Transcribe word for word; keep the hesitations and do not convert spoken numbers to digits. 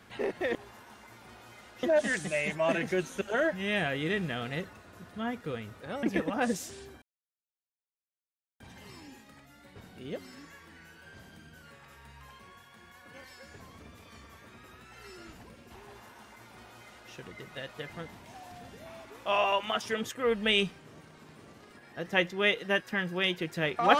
You have your name on it, good sir. Yeah, you didn't own it. It's my coin. I don't think it was. Yep. Should have did that different. Oh, mushroom screwed me. That tight way. That turns way too tight. What?